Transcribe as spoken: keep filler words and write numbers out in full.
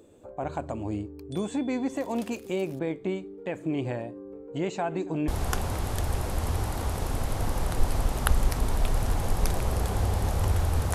पर ख़त्म हुई। दूसरी बीवी से उनकी एक बेटी टिफ़नी है। ये शादी उन्नीस